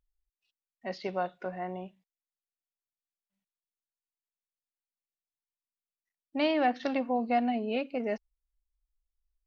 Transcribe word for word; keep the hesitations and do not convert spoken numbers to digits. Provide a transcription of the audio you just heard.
ऐसी बात तो है नहीं। नहीं एक्चुअली हो गया ना ये कि जैसे